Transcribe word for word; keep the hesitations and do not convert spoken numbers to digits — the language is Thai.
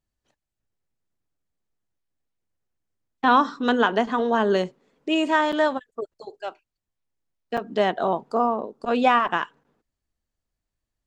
เนาะมันหลับได้ทั้งวันเลยนี่ถ้าให้เลือกวันฝนตกกับกับแดดออกก็ก็ยากอ่ะ